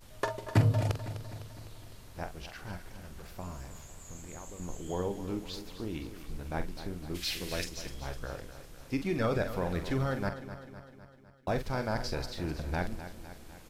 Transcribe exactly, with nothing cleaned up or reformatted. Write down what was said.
That was track number five from the album World Loops three from the Magnitude Loops for Licensing library. Did you know that for only two hundred ninety dollars lifetime access to the Magnitude